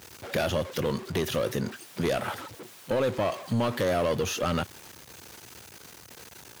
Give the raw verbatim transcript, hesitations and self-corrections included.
hyökkäysottelun Detroitin vieraana. Olipa makea aloitus N